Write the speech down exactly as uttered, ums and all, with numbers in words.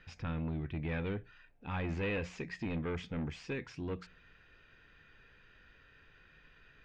last time we were together. Isaiah sixty and verse number six looks